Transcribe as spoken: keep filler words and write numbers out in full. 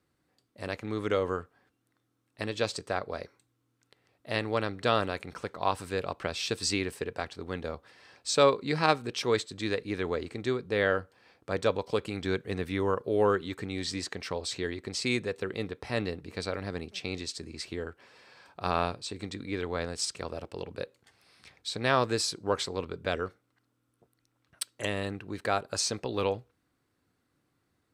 and I can move it over and adjust it that way. And when I'm done, I can click off of it. I'll press Shift Z to fit it back to the window. So you have the choice to do that either way. You can do it there by double-clicking, do it in the viewer, or you can use these controls here. You can see that they're independent because I don't have any changes to these here. Uh, so you can do either way. Let's scale that up a little bit. So now this works a little bit better. And we've got a simple little